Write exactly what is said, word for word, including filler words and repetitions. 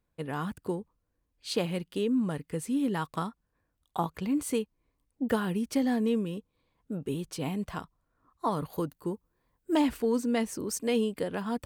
رات کو شہر کے مرکزی علاقہ آکلینڈ سے گاڑی چلانے میں بے چین تھا اور خود کو محفوظ محسوس نہیں کر رہا تھا۔